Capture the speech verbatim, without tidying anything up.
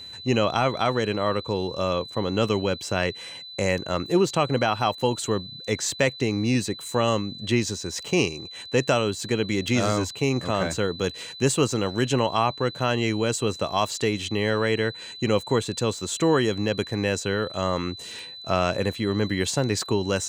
You know, I, I read an article uh, from another website, and um, it was talking about how folks were expecting music from Jesus is King. They thought it was going to be a Jesus oh, is King concert, okay. but this was an original opera. Kanye West was the offstage narrator. You know, of course, it tells the story of Nebuchadnezzar. Um, uh, and if you remember your Sunday school lesson,